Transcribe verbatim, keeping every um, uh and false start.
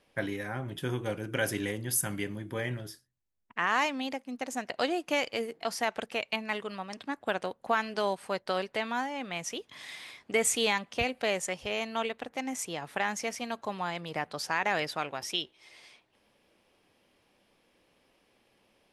calidad, muchos jugadores brasileños también muy buenos. Ay, mira qué interesante. Oye, y que, eh, o sea, porque en algún momento me acuerdo cuando fue todo el tema de Messi, decían que el P S G no le pertenecía a Francia, sino como a Emiratos Árabes o algo así.